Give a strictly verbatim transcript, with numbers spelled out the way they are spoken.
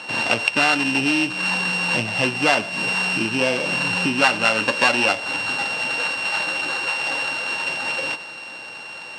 الثاني اللي هي هياج، هي هياج على البطاريات.